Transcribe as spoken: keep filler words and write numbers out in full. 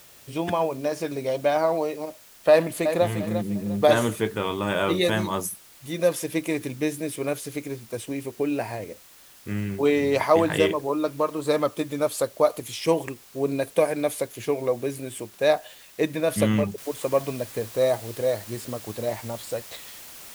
زوما والناس اللي جايباها و- فاهم الفكره؟ امم فاهم بس الفكرة والله أوي، هي فاهم دي قصدي. دي نفس فكره البيزنس ونفس فكره التسويق في كل حاجه. امم دي وحاول زي ما حقيقة. بقول لك برضو، زي ما بتدي نفسك وقت في الشغل وانك طاحن نفسك في شغل او بيزنس وبتاع، ادي نفسك امم برضو فرصة برضو انك ترتاح وتريح جسمك وتريح نفسك.